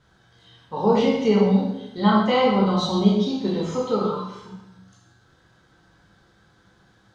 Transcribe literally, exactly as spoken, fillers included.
Roger Théron l'intègre dans son équipe de photographes.